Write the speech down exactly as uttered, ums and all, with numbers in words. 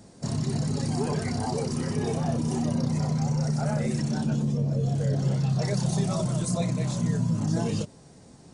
I guess we'll see another one just like it next year.